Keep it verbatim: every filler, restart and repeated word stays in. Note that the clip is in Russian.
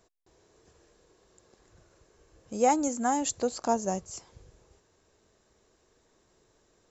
я не знаю что сказать